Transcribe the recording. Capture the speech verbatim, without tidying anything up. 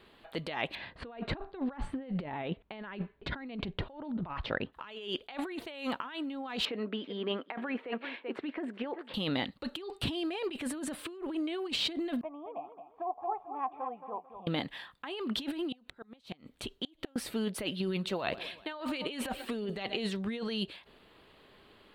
the day. So I took the rest of the day and I turned into total debauchery. I ate everything I knew I shouldn't be eating, everything. It's because guilt came in. But guilt came in because it was a food we knew we shouldn't have been eating. So of course, naturally, guilt came in. I am giving you permission to eat those foods that you enjoy. Now, if it is a food that is really